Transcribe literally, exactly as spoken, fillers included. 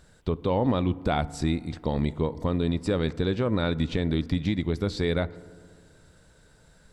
Totò Maluttazzi, il comico, quando iniziava il telegiornale dicendo il T G di questa sera